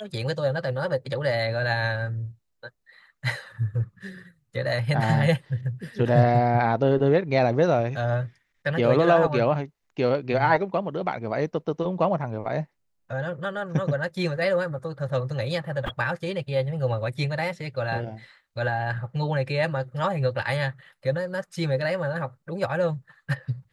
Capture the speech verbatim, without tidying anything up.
nói chuyện với tôi là nó toàn nói về cái chủ đề gọi là chủ đề hentai À, á. chủ đề à, tôi tôi biết, nghe là biết rồi. Ờ, tao nói Kiểu chuyện lâu với nó lâu thôi. kiểu kiểu Ừ. kiểu ai cũng có một đứa bạn kiểu vậy, tôi tôi tôi cũng có một thằng kiểu vậy. Ờ, nó nó nó nó gọi nó chuyên về cái luôn á, mà tôi thường thường tôi nghĩ nha, theo tôi đọc báo chí này kia, những người mà gọi chuyên cái đấy sẽ gọi là Ừ. gọi là học ngu này kia, mà nói thì ngược lại nha, kiểu nó nó chuyên về cái đấy mà nó học đúng giỏi luôn.